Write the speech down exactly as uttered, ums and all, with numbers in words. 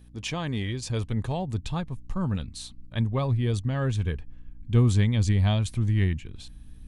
The Chinese has been called the type of permanence, and well he has merited it, dozing as he has through the ages.